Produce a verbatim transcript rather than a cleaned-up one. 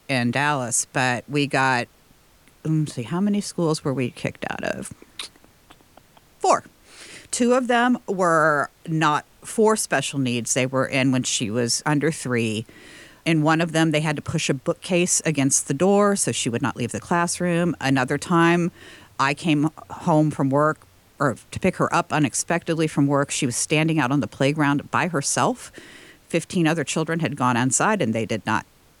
in Dallas, but we got, let's see, how many schools were we kicked out of? Four. Two of them were not for special needs. They were in when she was under three. In one of them, they had to push a bookcase against the door so she would not leave the classroom. Another time, I came home from work or to pick her up unexpectedly from work. She was standing out on the playground by herself. Fifteen other children had gone inside, and they did not